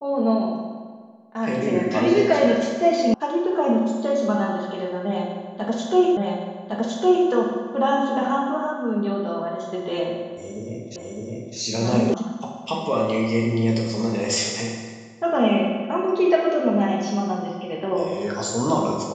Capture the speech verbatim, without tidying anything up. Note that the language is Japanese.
方の、あ、カリブ、違う、カリブ海のちっちゃい島、カリブ海のちっちゃい島なんですけれどね、なんかスペインね、なんかスペインとフランスが半分半分領土をあれしてて、えー、知らないな。なんて、パ、パプアニューギニアとかそんなんじゃないですよね。なんかね、あんま聞いたことのない島なんですけれど、えー、あ、そんなんあるんですか？